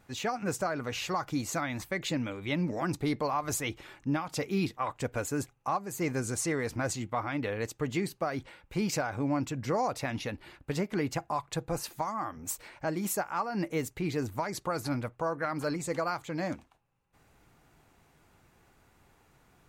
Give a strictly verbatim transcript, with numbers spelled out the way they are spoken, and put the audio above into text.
It's shot in the style of a schlocky science fiction movie and warns people, obviously, not to eat octopuses. Obviously, there's a serious message behind it. It's produced by PETA, who want to draw attention, particularly to octopus farms. Elisa Allen is PETA's Vice President of Programmes. Elisa, good afternoon.